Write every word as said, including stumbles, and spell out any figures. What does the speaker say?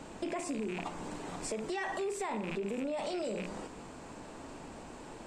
Dikasihi, setiap insan di dunia ini